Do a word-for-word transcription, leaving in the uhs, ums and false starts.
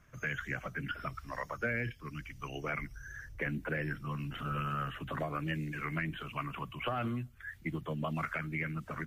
Patès que ja fa temps que sap que no repeteix, però un equip de govern que entre ells, doncs, eh, soterradament més o menys es van esbatussant i tothom va marcant, diguem-ne, territori